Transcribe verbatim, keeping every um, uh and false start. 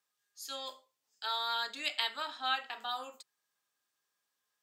So, uh, do you ever heard about